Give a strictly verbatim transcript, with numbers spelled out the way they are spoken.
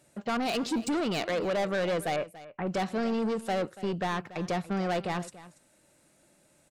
on it and keep doing it, right? Whatever it is, I, I definitely need the feedback. I definitely like asking